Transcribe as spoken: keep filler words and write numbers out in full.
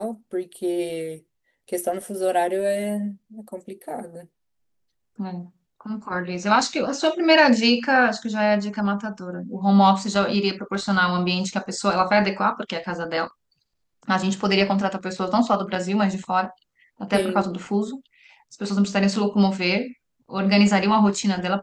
porque questão do fuso horário é, é complicada. É, concordo, Isa. Eu acho que a sua primeira dica, acho que já é a dica matadora. O home office já iria proporcionar um ambiente que a pessoa, ela vai adequar, porque é a casa dela. A gente poderia contratar pessoas não só do Brasil, mas de fora, até por causa Sim, do fuso. As pessoas não precisariam se locomover, organizariam a rotina dela,